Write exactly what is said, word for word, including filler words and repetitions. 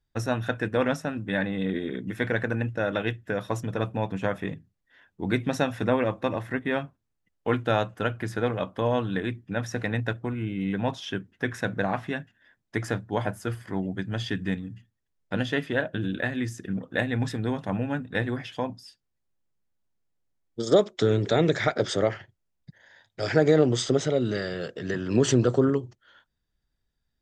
مثلا خدت الدوري مثلا يعني بفكره كده ان انت لغيت خصم ثلاث نقط مش عارف ايه، وجيت مثلا في دوري ابطال افريقيا قلت هتركز في دوري الابطال، لقيت نفسك ان انت كل ماتش بتكسب بالعافيه، بتكسب بواحد صفر وبتمشي الدنيا. فانا شايف يا الاهلي الاهلي الموسم دوت عموما الاهلي وحش خالص. بالظبط، انت عندك حق بصراحه. لو احنا جينا نبص مثلا ل- للموسم ده كله،